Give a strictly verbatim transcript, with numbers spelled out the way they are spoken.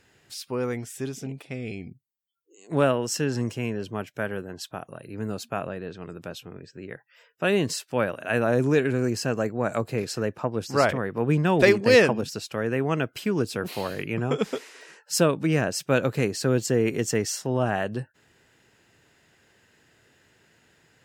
spoiling Citizen Kane. Well, Citizen Kane is much better than Spotlight, even though Spotlight is one of the best movies of the year. But I didn't spoil it. I, I literally said, like, what? Okay, so they published the right. story. But we know they, we, they published the story. They won a Pulitzer for it, you know? So, but yes, but okay, so it's a it's a sled.